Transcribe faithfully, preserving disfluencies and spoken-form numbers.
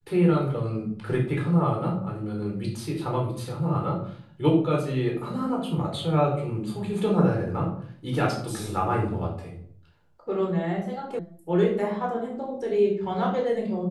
디테일한 그런 그래픽 하나하나 아니면은 위치 자막 위치 하나하나 이것까지 하나하나 좀 맞춰야 좀 속이 후련하다 해야 되나? 이게 아직도 계속 남아 있는 것 같아. 그러네. 생각해 어릴 때 하던 행동들이 변하게 되는 경우도